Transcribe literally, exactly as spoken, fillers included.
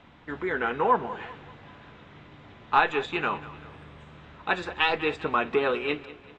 Your beer not normal. I just, you know, I just add this to my daily intake.